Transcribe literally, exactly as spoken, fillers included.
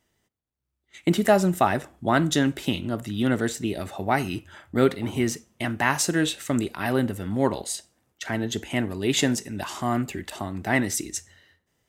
In two thousand five, Wan Jinping of the University of Hawaii wrote in his Ambassadors from the Island of Immortals, China-Japan Relations in the Han through Tang Dynasties,